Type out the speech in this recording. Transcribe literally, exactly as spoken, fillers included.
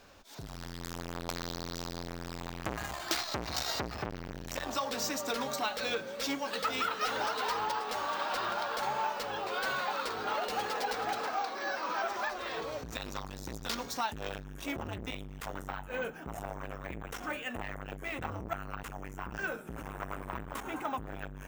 Sam's older sister looks like her. She wanted to... Looks like her. She want a dick. Oh, is that her? I saw her in a ring with straightened hair and a beard on a rat like, oh, is that her? I think I'm a...